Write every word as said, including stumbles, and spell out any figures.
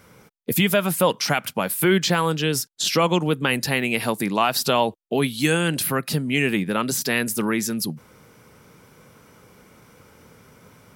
If you've ever felt trapped by food challenges, struggled with maintaining a healthy lifestyle, or yearned for a community that understands the reasons